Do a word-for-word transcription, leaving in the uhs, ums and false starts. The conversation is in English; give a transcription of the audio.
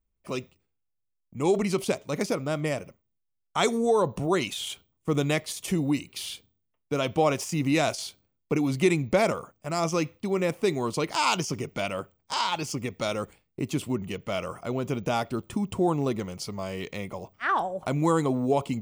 Like, nobody's upset. Like I said, I'm not mad at him. I wore a brace for the next two weeks that I bought at C V S, but it was getting better. And I was like doing that thing where it's like, ah, this will get better. Ah, this will get better. It just wouldn't get better. I went to the doctor, two torn ligaments in my ankle. Ow. I'm wearing a walking